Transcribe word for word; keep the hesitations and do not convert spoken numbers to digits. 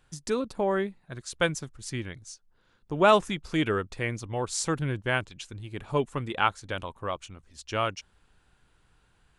These dilatory and expensive proceedings, the wealthy pleader obtains a more certain advantage than he could hope from the accidental corruption of his judge.